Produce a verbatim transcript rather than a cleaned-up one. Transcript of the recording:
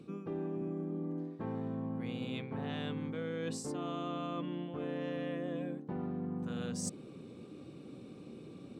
Remember somewhere the